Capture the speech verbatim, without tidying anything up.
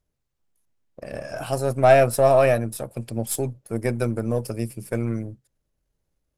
آه، حصلت معايا بصراحة. اه يعني بصراحة كنت مبسوط جدا بالنقطة دي في الفيلم.